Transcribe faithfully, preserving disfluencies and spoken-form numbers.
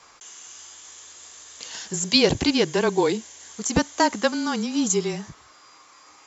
сбер привет дорогой у тебя так давно не видели